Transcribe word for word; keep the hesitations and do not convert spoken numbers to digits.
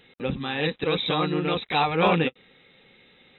Los maestros son unos cabrones.